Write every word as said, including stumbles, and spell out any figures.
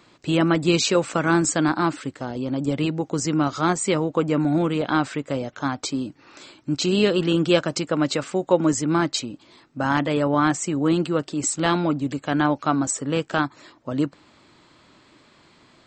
Pia majeshi ya Ufaransa na Afrika yanajaribu kuzima ghasia huko Jamhuri ya Afrika ya Kati. Nchi hiyo iliingia katika machafuko mwezi Machi baada ya waasi wengi wa Kiislamu wajulikanao kama Seleka walipo